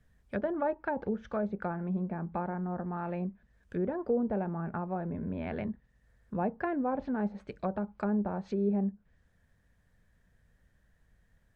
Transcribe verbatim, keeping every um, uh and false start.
Joten vaikka et uskoisikaan mihinkään paranormaaliin, pyydän kuuntelemaan avoimin mielin. Vaikka en varsinaisesti ota kantaa siihen,